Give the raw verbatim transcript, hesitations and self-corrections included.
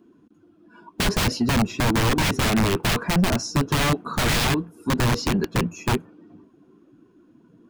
欧塞西镇区为位在美国堪萨斯州克劳福德县的镇区。